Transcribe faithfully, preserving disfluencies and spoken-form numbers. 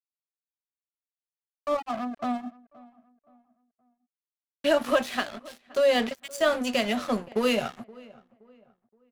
嗯嗯嗯，要破产了。对呀，这些相机感觉很贵啊。